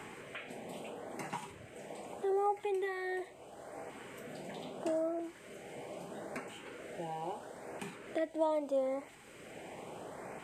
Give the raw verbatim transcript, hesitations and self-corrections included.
I'll open the door. Yeah. That one there.